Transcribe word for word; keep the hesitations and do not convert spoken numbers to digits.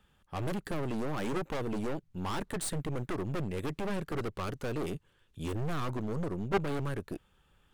அமெரிக்காவிலையும் ஐரோப்பாவிலையும் market sentiment ரொம்ப நெகட்டிவா இருக்கிறத பார்த்தாலே என்ன ஆகுமோன்னு ரொம்ப பயமா இருக்கு.